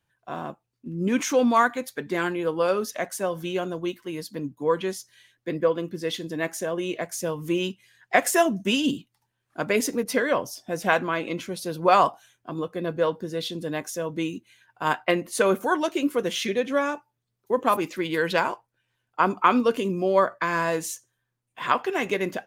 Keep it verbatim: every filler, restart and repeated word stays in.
Uh, neutral markets, but down near the lows. X L V on the weekly has been gorgeous. Been building positions in X L E, X L V, X L B, uh, Basic Materials has had my interest as well. I'm looking to build positions in X L B. Uh, and so if we're looking for the shoe to drop, we're probably three years out. I'm, I'm looking more as how can I get into